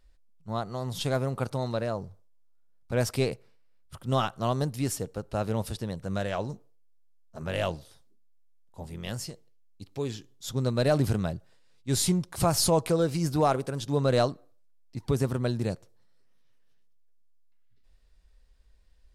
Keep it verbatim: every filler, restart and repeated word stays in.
Não, há, não chega a haver um cartão amarelo. Parece que é... Porque não há, normalmente devia ser para, para haver um afastamento amarelo, amarelo com vimência, e depois segundo amarelo e vermelho. Eu sinto que faço só aquele aviso do árbitro antes do amarelo e depois é vermelho direto.